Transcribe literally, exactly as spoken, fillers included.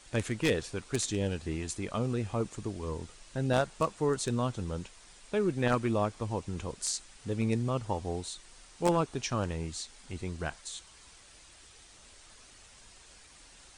They forget that Christianity is the only hope for the world, and that, but for its enlightenment, they would now be like the Hottentots, living in mud hovels, or like the Chinese, eating rats.